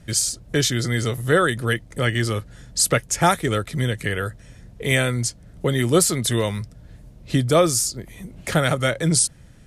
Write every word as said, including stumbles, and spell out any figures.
these issues, and he's a very great, like he's a spectacular communicator. And when you listen to him, he does kind of have that instinct